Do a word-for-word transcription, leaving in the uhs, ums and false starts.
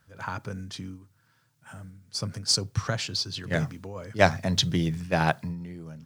that happened to um, something so precious as your yeah. baby boy. Yeah, and to be that new and